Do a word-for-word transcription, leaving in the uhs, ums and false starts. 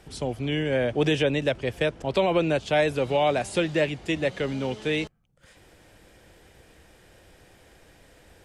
Ils sont venus euh, au déjeuner de la préfète. On tombe en bas de notre chaise de voir la solidarité de la communauté.